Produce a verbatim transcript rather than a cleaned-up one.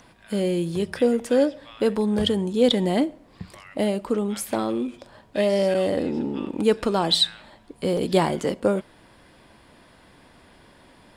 e, yıkıldı ve bunların yerine e, kurumsal e, yapılar e, geldi. Böyle